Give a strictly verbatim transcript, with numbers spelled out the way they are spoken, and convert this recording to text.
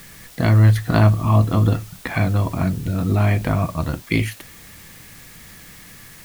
Divers climb out of the canoe and lie down on the beach.